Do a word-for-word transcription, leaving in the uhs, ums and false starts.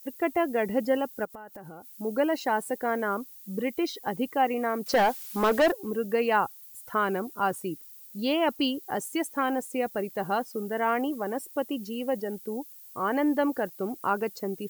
मर्कटगढजलप्रपातः मुगलशासकानां British अधिकारिणां च मगर् मृगया स्थानम् आसीत्, ये अपि अस्य स्थानस्य परितः सुन्दराणि वनस्पति जीवजन्तु आनन्दं कर्तुम् आगच्छन्ति